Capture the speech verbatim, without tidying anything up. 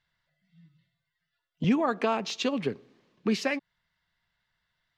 You are God's children. We sang